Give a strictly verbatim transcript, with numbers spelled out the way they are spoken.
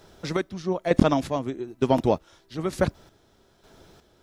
Je vais toujours être un enfant devant toi. Je veux faire